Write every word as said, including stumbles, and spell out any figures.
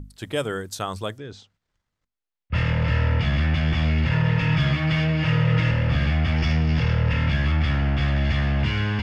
Together it sounds like this.